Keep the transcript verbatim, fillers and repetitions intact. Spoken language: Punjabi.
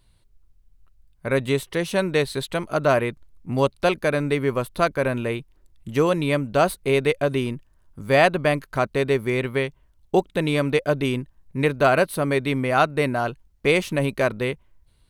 ਰਜਿਸਟ੍ਰੇਸ਼ਨ ਦੇ ਸਿਸਟਮ ਅਧਾਰਿਤ ਮੁਅੱਤਲ ਕਰਨ ਦੀ ਵਿਵਸਥਾ ਕਰਨ ਲਈ, ਜੋ ਨਿਯਮ ਦਸ ਏ ਦੇ ਅਧੀਨ ਵੈਧ ਬੈਂਕ ਖਾਤੇ ਦੇ ਵੇਰਵੇ ਉਕਤ ਨਿਯਮ ਦੇ ਅਧੀਨ ਨਿਰਧਾਰਤ ਸਮੇਂ ਦੀ ਮਿਆਦ ਦੇ ਨਾਲ ਪੇਸ਼ ਨਹੀਂ ਕਰਦੇ,